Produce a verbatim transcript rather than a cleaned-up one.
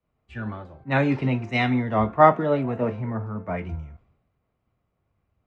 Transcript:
to your muzzle. Now you can examine your dog properly without him or her biting you.